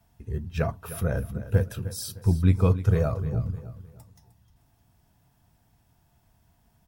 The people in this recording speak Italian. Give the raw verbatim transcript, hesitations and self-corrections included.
e Jack Fred Petrus pubblicò tre album.